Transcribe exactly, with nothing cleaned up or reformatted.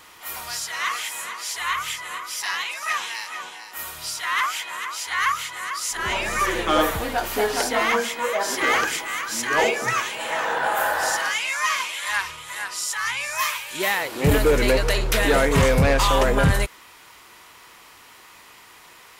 Yeah, you ain't better, man. Y'all here in Lansing right now.